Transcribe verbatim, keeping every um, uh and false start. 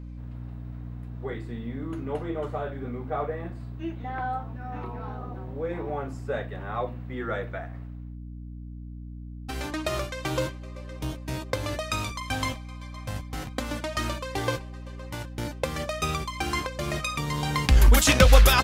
Wait, so you, nobody knows how to do the moo cow dance? No. No. Wait one second, I'll be right back. What you know about